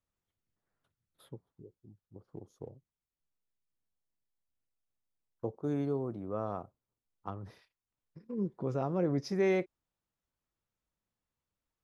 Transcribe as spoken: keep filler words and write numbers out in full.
そうそうそうそうそう。得意料理は、あのね、こうさ、あんまりうちで